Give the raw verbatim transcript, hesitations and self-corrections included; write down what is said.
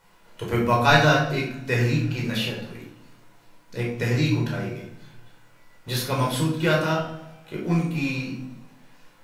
तो फिर बाकायदा एक तहरीक की नशत हुई, एक तहरीक उठाई गई जिसका मकसूद क्या था कि उनकी